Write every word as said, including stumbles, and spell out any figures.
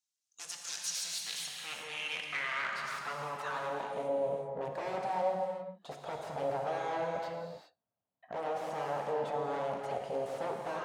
Just put something around, and also enjoy taking a step back.